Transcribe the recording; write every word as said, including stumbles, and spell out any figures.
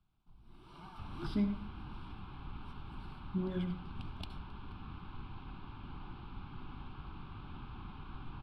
Sim. Mesmo.